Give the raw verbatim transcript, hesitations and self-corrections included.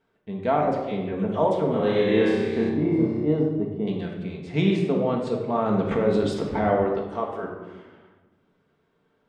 in God's kingdom, and ultimately it is because Jesus is the King of Kings. He's the one supplying the presence, the power, the comfort,